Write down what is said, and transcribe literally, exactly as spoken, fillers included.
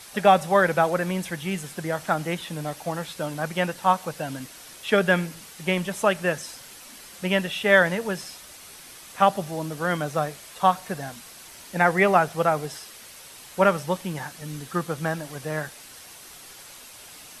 to God's Word about what it means for Jesus to be our foundation and our cornerstone. And I began to talk with them and showed them a game just like this. Began to share, and it was palpable in the room as I talked to them. And I realized what I was, what I was looking at in the group of men that were there.